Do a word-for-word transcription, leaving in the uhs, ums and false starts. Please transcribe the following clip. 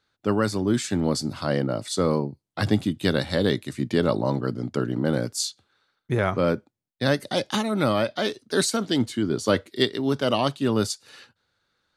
the resolution wasn't high enough. So I think you'd get a headache if you did it longer than thirty minutes. Yeah. But yeah, I, I, I don't know. I, I there's something to this. Like it, with that Oculus,